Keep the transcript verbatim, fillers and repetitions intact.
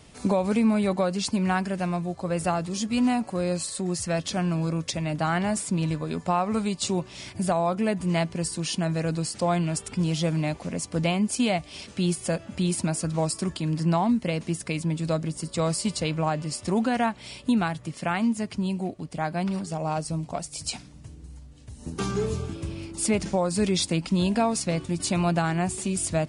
Govorimo i o godišnjim nagradama Vukove zadužbine koje su svečano uručene danas Milivoju Pavloviću za ogled, nepresušna verodostojnost književne korespondencije, pisa, pisma sa dvostrukim dnom, prepiska između Dobrice Ćosića i Vlade Strugara i Marti Franj za knjigu U traganju za Lazom Kostićem. Svet pozorišta i knjiga osvetlićemo danas i Svet